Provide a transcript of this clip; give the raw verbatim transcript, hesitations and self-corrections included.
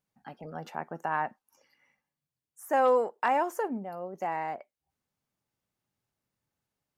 I can really track with that. So I also know that